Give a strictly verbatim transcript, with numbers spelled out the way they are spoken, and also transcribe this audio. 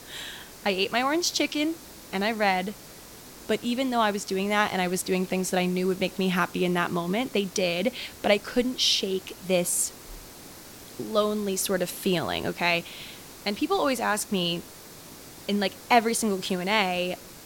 I ate my orange chicken and I read. But even though I was doing that and I was doing things that I knew would make me happy in that moment, they did. But I couldn't shake this lonely sort of feeling, okay? And people always ask me in like every single Q and A,